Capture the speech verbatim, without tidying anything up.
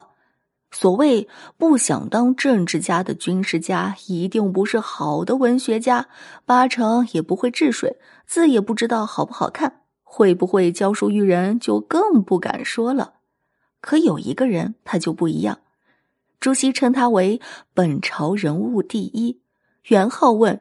所谓不想当政治家的军事家，一定不是好的文学家，八成也不会治水，字也不知道好不好看，会不会教书育人就更不敢说了。可有一个人他就不一样，朱熹称他为本朝人物第一。元好问